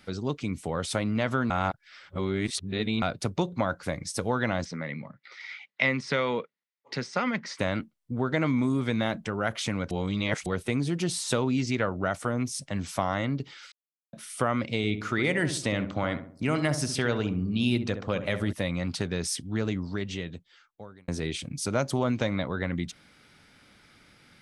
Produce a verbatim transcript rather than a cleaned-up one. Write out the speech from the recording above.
was looking for. So I never uh, I was ready uh, to bookmark things, to organize them anymore. And so to some extent, we're going to move in that direction with Wowinar, where things are just so easy to reference and find. From a creator's standpoint, you don't necessarily need to put everything into this really rigid organization. So that's one thing that we're going to be